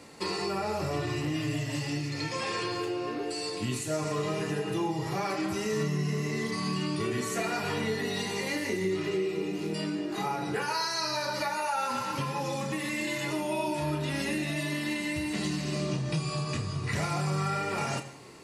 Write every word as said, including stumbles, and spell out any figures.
Bisa menyentuh hati, gelisah ini. Adakah ku diuji?